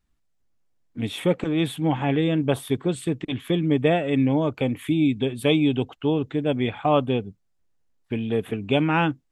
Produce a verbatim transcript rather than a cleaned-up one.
مش فاكر اسمه حاليا، بس قصة الفيلم ده ان هو كان فيه د- زي دكتور كده بيحاضر في ال- في الجامعة.